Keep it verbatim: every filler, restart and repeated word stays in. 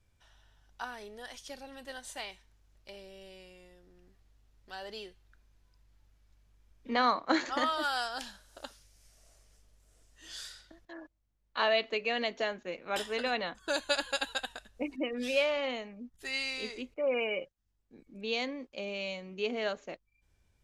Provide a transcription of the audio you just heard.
Ay, no, es que realmente no sé. Eh, Madrid. No. ¡Ah! A ver, te queda una chance. Barcelona. Bien. Sí. Hiciste bien en diez de doce.